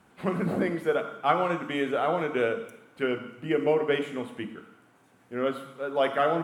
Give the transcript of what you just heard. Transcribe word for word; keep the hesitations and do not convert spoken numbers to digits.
One of the things that I wanted to be is I wanted to, to be a motivational speaker. You know, it's like I want